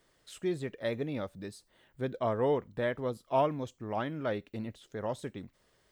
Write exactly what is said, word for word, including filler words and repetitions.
exquisite agony of this, with a roar that was almost lion like in its ferocity.